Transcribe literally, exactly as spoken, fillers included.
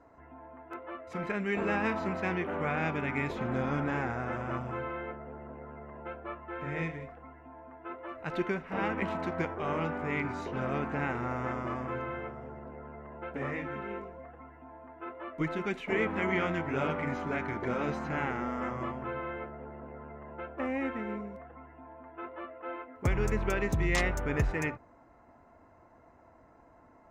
Sometimes we laugh, sometimes we cry, but I guess you know now. Baby, I took her high and she took the other things. Slow down, baby. We took a trip, now we on the block and it's like a ghost town. Baby, where do these bodies be at when they send it?